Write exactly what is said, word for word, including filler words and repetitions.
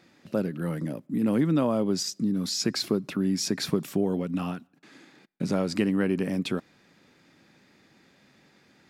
athletic growing up. You know, even though I was, you know, six foot three, six foot four, whatnot, as I was getting ready to enter